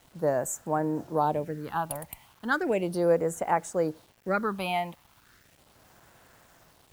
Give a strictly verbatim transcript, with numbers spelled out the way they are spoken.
this, one rod over the other. Another way to do it is to actually rubber band